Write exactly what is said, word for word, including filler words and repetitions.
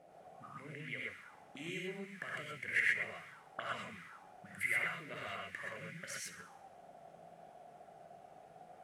एवं पतत् दृष्ट्वा अहं व्याकुलः भवन् अस्मि।